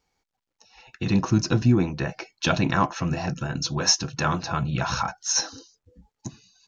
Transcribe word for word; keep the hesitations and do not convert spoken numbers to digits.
It includes a viewing deck jutting out from the headlands west of downtown Yachats.